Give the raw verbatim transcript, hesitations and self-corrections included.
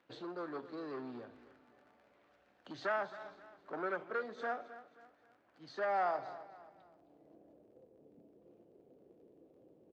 haciendo lo que debía. Quizás con menos prensa, quizás